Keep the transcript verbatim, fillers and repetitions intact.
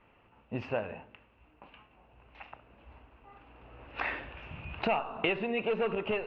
있어야 돼. 자, 예수님께서 그렇게